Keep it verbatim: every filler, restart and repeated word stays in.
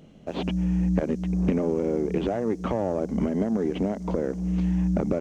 And it, you know, uh, as I recall, I, my memory is not clear, uh, but